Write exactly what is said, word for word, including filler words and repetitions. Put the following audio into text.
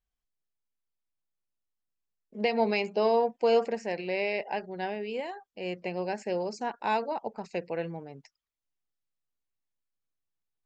De momento puedo ofrecerle alguna bebida. Eh, tengo gaseosa, agua o café por el momento.